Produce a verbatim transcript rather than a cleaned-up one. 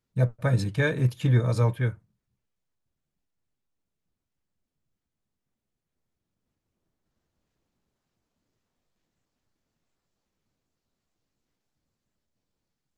Yapay zeka etkiliyor, azaltıyor.